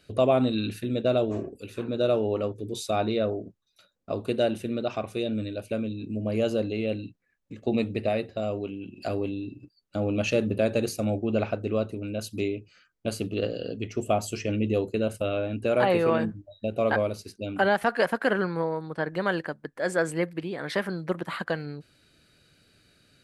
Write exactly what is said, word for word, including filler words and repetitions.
وطبعا الفيلم ده لو الفيلم ده لو لو تبص عليه او او كده، الفيلم ده حرفيا من الافلام المميزه، اللي هي ال- الكوميك بتاعتها او ال او ال او المشاهد بتاعتها لسه موجوده لحد دلوقتي، والناس ب الناس ب- بتشوفها على السوشيال ميديا وكده. فانت ايه رايك في ايوه، فيلم أيوة. لا تراجع ولا استسلام ده؟ انا فاكر فاكر الم- المترجمه اللي كانت بتقزقز لب دي، انا شايف ان الدور بتاعها كان